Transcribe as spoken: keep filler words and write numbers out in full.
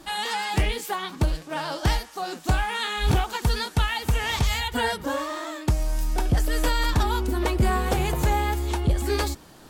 일상 불러의 불편함 녹아쓰는 fight for everyone. Yes, it's all open and got it set. Yes, no